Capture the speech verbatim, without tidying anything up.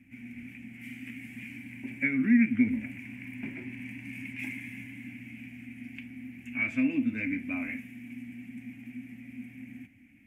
È un really good. A salute David Barry.